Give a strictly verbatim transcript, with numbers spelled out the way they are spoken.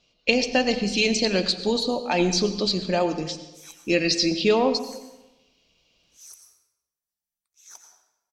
Esta deficiencia lo expuso a insultos y fraudes, y restringió